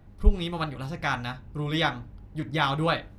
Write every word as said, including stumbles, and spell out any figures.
พรุ่งนี้มาวันหยุดราชการนะรู้หรือยังหยุดยาวด้วย